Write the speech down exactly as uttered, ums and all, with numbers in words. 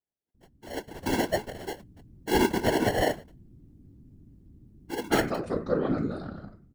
هتفكر وانا اللي